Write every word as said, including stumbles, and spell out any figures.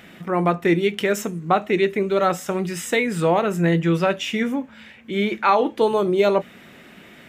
para uma bateria, que essa bateria tem duração de seis horas, né, de uso ativo, e a autonomia ela